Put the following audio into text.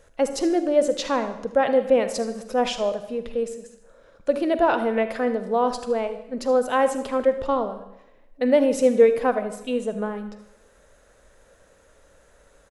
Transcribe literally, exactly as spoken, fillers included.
As timidly as a child, the Breton advanced over the threshold a few paces, looking about him in a kind of lost way until his eyes encountered Paula, and then he seemed to recover his ease of mind.